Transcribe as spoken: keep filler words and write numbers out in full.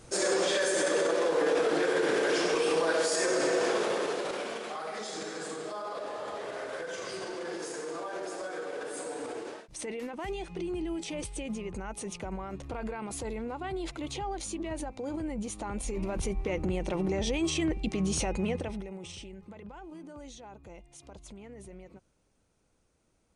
В соревнованиях приняли участие девятнадцать команд. Программа соревнований включала в себя заплывы на дистанции двадцать пять метров для женщин и пятьдесят метров для мужчин. Борьба выдалась жаркая. Спортсмены заметно